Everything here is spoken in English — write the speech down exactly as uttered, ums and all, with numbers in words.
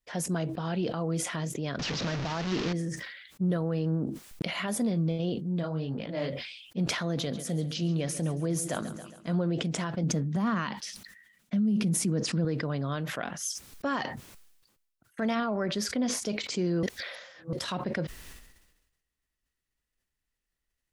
because my body always has the answers. My body is knowing, it has an innate knowing and an intelligence and a genius and a wisdom. And when we can tap into that, then we can see what's really going on for us. But for now, we're just going to stick to the topic of